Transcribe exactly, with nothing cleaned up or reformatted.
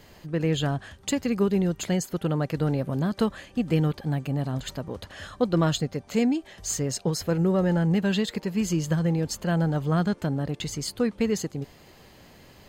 Бележа четири години од членството на Македонија во НАТО и денот на Генералштабот. Од домашните теми се осврнуваме на неважечките визии издадени од страна на владата на речиси сто и педесет